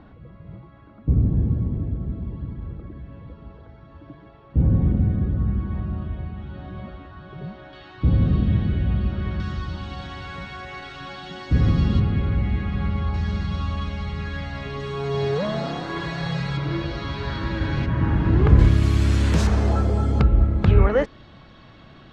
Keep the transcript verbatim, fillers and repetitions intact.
You are listening.